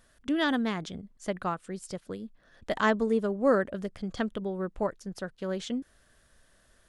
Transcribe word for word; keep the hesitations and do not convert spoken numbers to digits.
"Do not imagine," said Godfrey stiffly, "that I believe a word of the contemptible reports in circulation.